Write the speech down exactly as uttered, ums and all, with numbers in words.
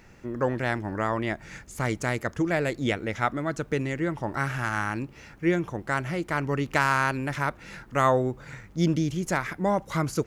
โรงแรมของเราเนี่ยใส่ใจกับทุกรายละเอียดเลยครับไม่ว่าจะเป็นในเรื่องของอาหารเรื่องของการให้การบริการนะครับเรายินดีที่จะมอบความสุข